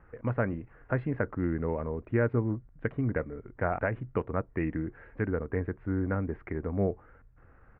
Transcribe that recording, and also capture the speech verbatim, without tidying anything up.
まさに最新作のあの Tears of the Kingdom が大ヒットとなっているゼルダの伝説なんですけれども、